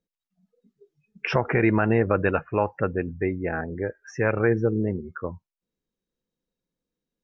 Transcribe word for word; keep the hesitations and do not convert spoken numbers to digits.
Ciò che rimaneva della flotta del Beiyang si arrese al nemico.